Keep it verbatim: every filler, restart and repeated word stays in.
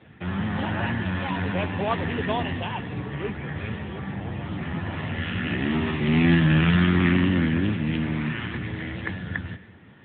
That's what he was on his ass.